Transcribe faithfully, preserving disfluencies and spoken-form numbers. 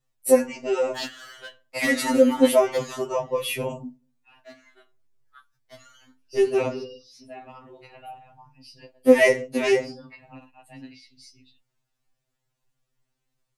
在那个开车的路上都碰到过熊，真的。是在马路看到的吗？还是对对。在那里休息。